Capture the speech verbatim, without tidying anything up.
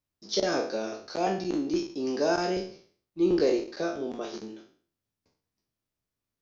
icyaga kandi ndi ingare n'ingarika mu mahina